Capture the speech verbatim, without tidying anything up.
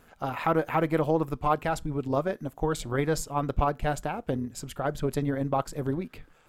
uh, how to how to get a hold of the podcast, we would love it. And of course, rate us on the podcast app and subscribe so it's in your inbox every week.